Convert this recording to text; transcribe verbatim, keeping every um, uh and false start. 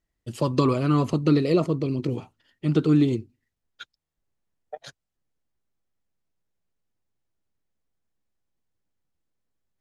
اتفضلوا، يعني انا افضل العيله، افضل مطروح. انت تقول لي ايه؟